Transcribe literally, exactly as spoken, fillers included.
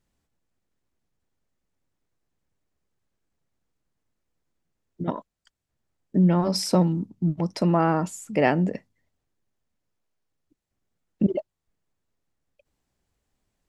No, no son mucho más grandes. Mira,